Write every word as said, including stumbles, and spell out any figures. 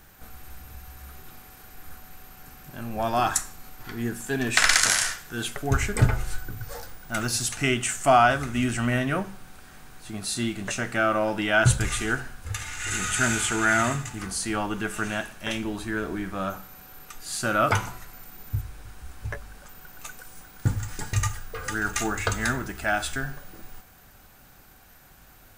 And voila, we have finished this portion. Now this is page five of the user manual. So you can see, you can check out all the aspects here. You can turn this around. You can see all the different angles here that we've uh, set up. Rear portion here with the caster.